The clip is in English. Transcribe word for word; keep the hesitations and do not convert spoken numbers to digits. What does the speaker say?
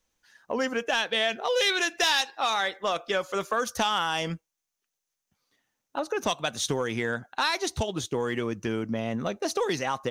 I'll leave it at that, man. I'll leave it at that. All right, look, you know, for the first time, I was going to talk about the story here. I just told the story to a dude, man. Like, the story's out there.